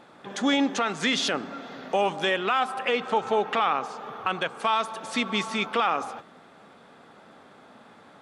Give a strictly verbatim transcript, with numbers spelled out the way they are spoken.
Twin transition of the last eight forty-four class and the first C B C class